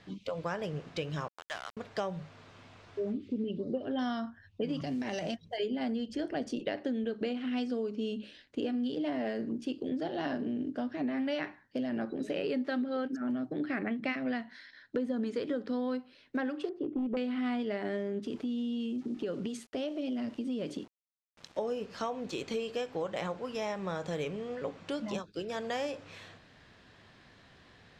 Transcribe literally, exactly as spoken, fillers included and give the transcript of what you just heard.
trong quá trình trình học đỡ mất công. Đúng, thì mình cũng đỡ lo. Thế thì Ừm. căn bản là em thấy là như trước là chị đã từng được B hai rồi thì thì em nghĩ là chị cũng rất là, ừm, có khả năng đấy ạ. Thế là nó cũng sẽ yên tâm hơn, nó nó cũng khả năng cao là bây giờ mình sẽ được thôi. Mà lúc trước chị thi B hai là chị thi, kiểu, đi-step hay là cái gì hả chị? Ôi, không, chị thi cái của Đại học Quốc gia mà thời điểm lúc trước chị Dạ. học cử nhân đấy.